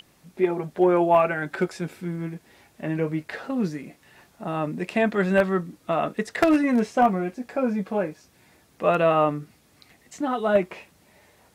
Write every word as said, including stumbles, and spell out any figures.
be able to boil water and cook some food, and it'll be cozy. Um, the camper's never, uh, it's cozy in the summer, it's a cozy place, but um, it's not like